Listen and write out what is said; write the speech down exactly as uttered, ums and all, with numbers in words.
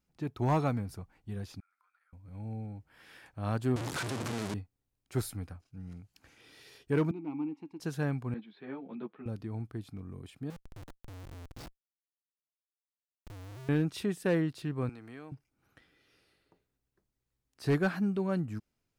이제 도와가면서 일하시는 거네요. 오, 아주 좋습니다. 음. 여러분도 나만의 차차차 사연 보내주세요. 원더풀 라디오 홈페이지 놀러 오시면 칠사일칠 번님이요. 제가 한동안 육